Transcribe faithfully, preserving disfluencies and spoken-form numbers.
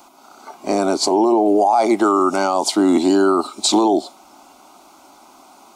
and it's a little wider now through here. It's a little